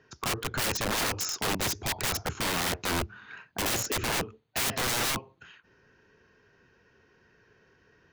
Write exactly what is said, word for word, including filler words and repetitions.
cryptocurrency wallets on this podcast before, right? And I guess if you add them up,